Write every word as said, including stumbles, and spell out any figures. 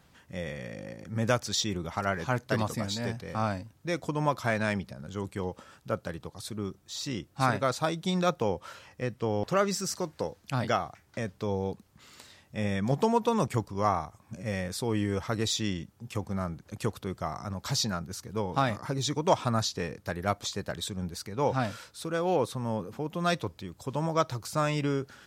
えー、目立つシールが貼られたりとかしてて、ねはい、で子供は買えないみたいな状況だったりとかするし、はい、それから最近だと、えー、とトラビス・スコットが、はいえーとえー、元々の曲は、えー、そういう激しい曲なん曲というかあの歌詞なんですけど、はい、激しいことを話してたりラップしてたりするんですけど、はい、それをそのフォートナイトっていう子供がたくさんいる